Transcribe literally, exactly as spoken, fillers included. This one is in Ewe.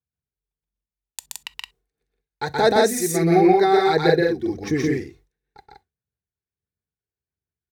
Atadi si me mɔ gã aɖe do tsoe.